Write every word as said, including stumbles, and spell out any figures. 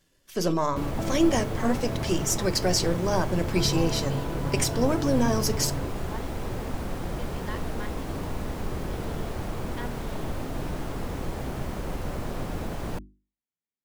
As a mom, find that perfect piece to express your love and appreciation. Explore Blue Nile's ex-